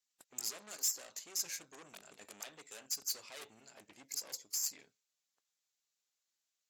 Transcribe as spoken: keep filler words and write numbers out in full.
Im Sommer ist der Artesische Brunnen an der Gemeindegrenze zu Heiden ein beliebtes Ausflugsziel.